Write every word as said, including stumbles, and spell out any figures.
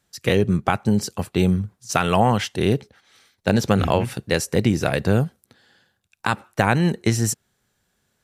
des gelben Buttons, auf dem Salon steht. Dann ist man mhm. auf der Steady-Seite. Ab dann ist es